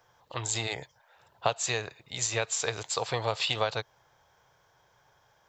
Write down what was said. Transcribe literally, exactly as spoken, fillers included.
Und sie hat sie sie hat's jetzt auf jeden Fall viel weiter